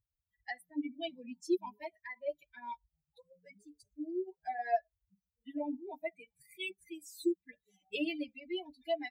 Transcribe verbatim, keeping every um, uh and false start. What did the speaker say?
Euh, c'est un biberon évolutif en fait avec un tout petit trou. Euh, l'embout en fait est très très souple et les bébés, en tout cas ma